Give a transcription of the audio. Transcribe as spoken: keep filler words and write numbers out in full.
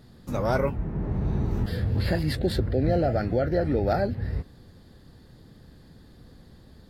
Navarro. Jalisco se pone a la vanguardia global.